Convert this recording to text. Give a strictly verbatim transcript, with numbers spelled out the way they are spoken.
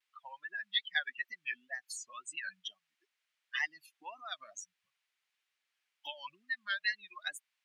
کاملا یک حرکت ملت سازی انجام میده. الفبا رو عوض میکنه. قانون مدنی رو از